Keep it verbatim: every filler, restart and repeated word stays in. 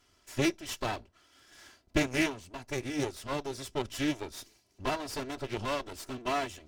feito Estado. Pneus, baterias, rodas esportivas, balanceamento de rodas, cambagem,